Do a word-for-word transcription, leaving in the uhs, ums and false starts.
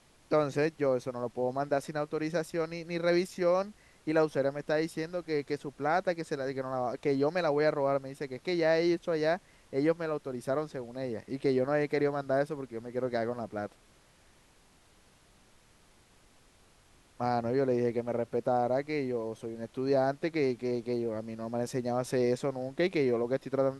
Entonces yo eso no lo puedo mandar sin autorización ni, ni revisión. Y la usuaria me está diciendo que, que su plata, que, se la, que, no la- que yo me la voy a robar. Me dice que es que ya he hecho allá, ellos me lo autorizaron según ella. Y que yo no he querido mandar eso porque yo me quiero quedar con la plata. Mano, yo le dije que me respetara, que yo soy un estudiante, que, que, que yo a mí no me han enseñado a hacer eso nunca y que yo lo que estoy tratando,